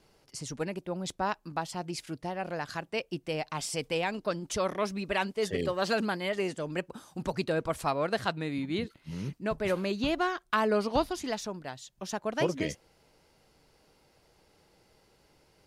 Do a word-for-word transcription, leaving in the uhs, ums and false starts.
Se supone que tú a un spa vas a disfrutar, a relajarte y te asetean con chorros vibrantes sí. de todas las maneras. Y dices, hombre, un poquito de por favor, dejadme vivir. Mm-hmm. No, pero me lleva a los gozos y las sombras. ¿Os acordáis ¿Por qué? de